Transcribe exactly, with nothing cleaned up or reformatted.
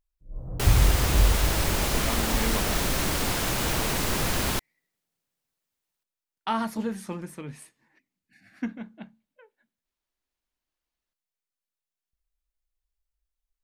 ああ、それです、それです、それです。